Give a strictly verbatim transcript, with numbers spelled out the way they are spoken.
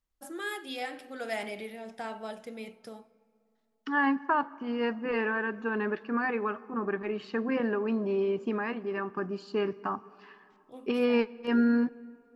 Basmati e anche quello Venere in realtà a volte metto. Eh, infatti è vero, hai ragione, perché magari qualcuno preferisce quello, quindi sì, magari gli dai un po' di scelta. Ok. E, ehm,